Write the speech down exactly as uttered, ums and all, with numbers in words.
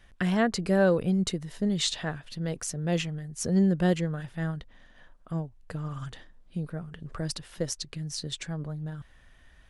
I had to go into the finished half to make some measurements, and in the bedroom I found... Oh, God, he groaned and pressed a fist against his trembling mouth.